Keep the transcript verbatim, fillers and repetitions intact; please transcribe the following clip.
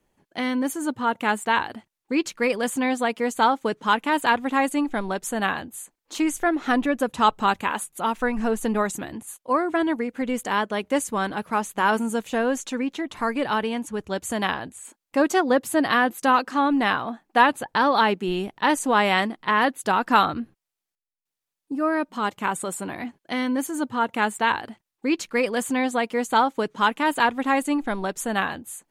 And this is a podcast ad. Reach great listeners like yourself with podcast advertising from Libsyn Ads. Choose from hundreds of top podcasts offering host endorsements, or run a reproduced ad like this one across thousands of shows to reach your target audience with Libsyn Ads. Go to libsyn ads dot com now. That's L I B S Y N ads dot com. You're a podcast listener, and this is a podcast ad. Reach great listeners like yourself with podcast advertising from Libsyn Ads.